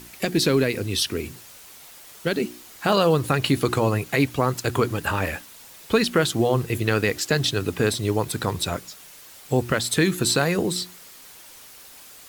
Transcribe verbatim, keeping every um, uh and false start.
episode eight on your screen. Ready? Hello and thank you for calling A-Plant Equipment Hire. Please press one if you know the extension of the person you want to contact, or press two for sales,